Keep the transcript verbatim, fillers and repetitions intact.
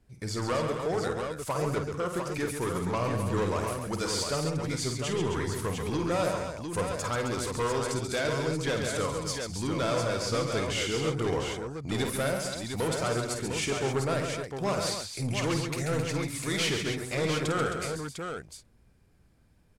is around the corner. Find the perfect gift for the mom of your life with a stunning piece of jewelry from Blue Nile. From timeless pearls to dazzling gemstones, Blue Nile has something she'll adore. Need it fast? Most items can ship overnight. Plus, enjoy guaranteed free shipping and returns.